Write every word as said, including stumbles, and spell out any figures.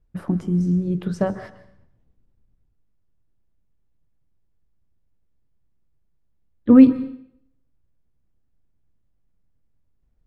fantasy et tout ça. Oui,